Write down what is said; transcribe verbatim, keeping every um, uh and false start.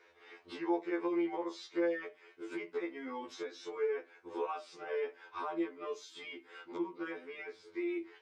Divoké vlny morské vypeňujúce svoje vlastné hanebnosti, bludné hviezdy